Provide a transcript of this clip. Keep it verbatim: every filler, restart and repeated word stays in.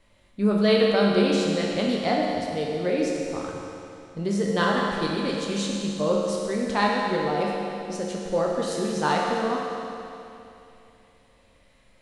You have laid a foundation that any edifice may be raised upon. And is it not a pity that you should devote the springtime of your life to such a poor pursuit as I can walk?